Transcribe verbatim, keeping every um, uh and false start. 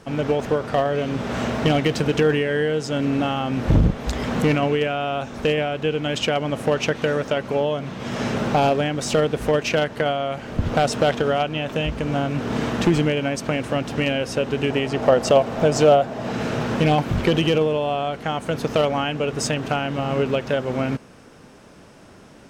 Um, they both work hard and, you know, get to the dirty areas, and um, you know, we uh, they uh, did a nice job on the forecheck there with that goal, and uh, Lambus started the forecheck, uh, passed back to Rodney, I think, and then Tuesday made a nice play in front to me, and I just had to do the easy part. So it was, uh, you know, good to get a little uh, confidence with our line, but at the same time, uh, we'd like to have a win.